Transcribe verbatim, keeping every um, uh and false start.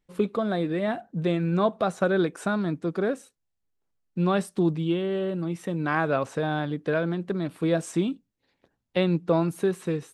fui con la idea de no pasar el examen, ¿tú crees? No estudié, no hice nada, o sea, literalmente me fui así. Entonces, este,